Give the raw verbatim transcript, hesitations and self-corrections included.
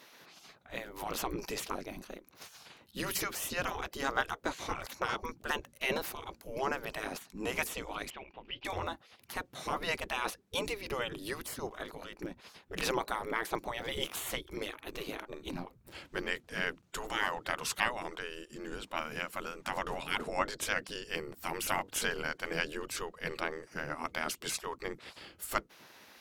øh, voldsomme dislike-angreb. YouTube siger dog, at de har valgt at beholde knappen, blandt andet for at brugerne ved deres negative reaktion på videoerne kan påvirke deres individuelle YouTube-algoritme, ved ligesom at gøre opmærksom på, at jeg vil ikke se mere af det her indhold. Men øh, du var jo, da du skrev om det i, i nyhedsbrevet her forleden, der var du ret hurtig til at give en thumbs up til uh, den her YouTube-ændring uh, og deres beslutning. For